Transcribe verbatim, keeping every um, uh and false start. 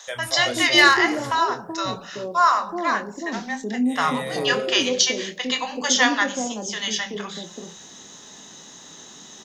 La gente vi ha esatto. Wow, grazie, non mi aspettavo. Quindi ok, perché comunque c'è una distinzione centro